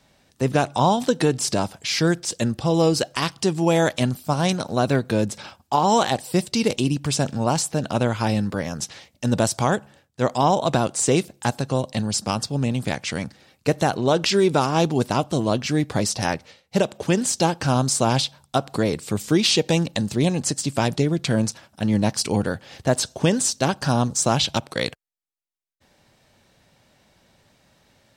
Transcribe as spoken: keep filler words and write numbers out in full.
They've got all the good stuff, shirts and polos, activewear, and fine leather goods, all at fifty to eighty percent less than other high-end brands. And the best part? They're all about safe, ethical, and responsible manufacturing. Get that luxury vibe without the luxury price tag. Hit up quince.com slash upgrade for free shipping and three sixty-five day returns on your next order. That's quince.com slash upgrade.